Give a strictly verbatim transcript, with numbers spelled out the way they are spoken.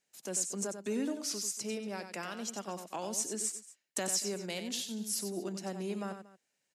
dass unser Bildungssystem ja gar nicht darauf aus ist, dass wir Menschen zu Unternehmern